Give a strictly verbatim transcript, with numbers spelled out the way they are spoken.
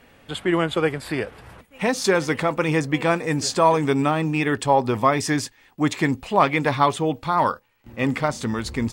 the speedway so they can see it. Hess says the company has begun installing the nine meter tall devices which can plug into household power, and customers can